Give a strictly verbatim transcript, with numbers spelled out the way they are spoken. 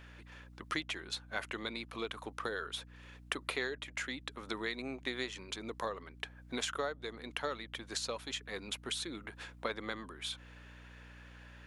The preachers, after many political prayers, took care to treat of the reigning divisions in the Parliament, and ascribed them entirely to the selfish ends pursued by the members.